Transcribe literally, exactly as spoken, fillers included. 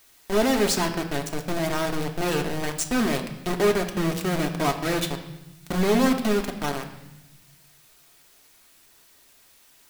Whatever sacrifices the minority have made and might still make in order to ensure their cooperation, the manual came to follow.